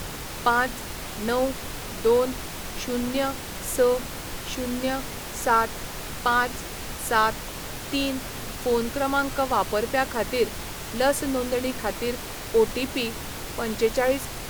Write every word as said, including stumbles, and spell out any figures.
पांच णव दोन शुन्य स शुन्य सात पांच सात तीन फोन क्रमांक वापरप्या खातीर लस नोंदणी खातीर ओटीपी पंचेचाळीस